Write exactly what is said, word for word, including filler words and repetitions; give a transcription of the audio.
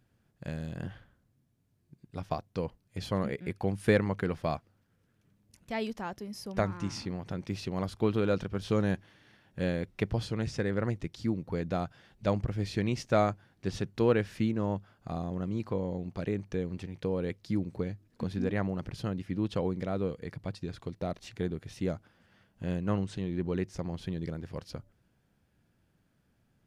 eh, l'ha fatto e, sono, mm-hmm. e, e confermo che lo fa. Ti ha aiutato, insomma? Tantissimo, tantissimo. L'ascolto delle altre persone, eh, che possono essere veramente chiunque, da, da un professionista del settore fino a un amico, un parente, un genitore, chiunque consideriamo una persona di fiducia o in grado e capace di ascoltarci, credo che sia eh, non un segno di debolezza ma un segno di grande forza.